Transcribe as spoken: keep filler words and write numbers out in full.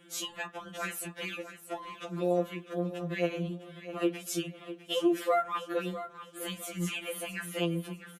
gov ponto br, web informe, sem cedilha, sem acento.